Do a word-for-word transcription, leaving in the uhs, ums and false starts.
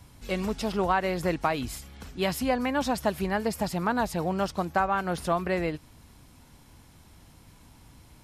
en muchos lugares del país. Y así al menos hasta el final de esta semana, según nos contaba nuestro hombre del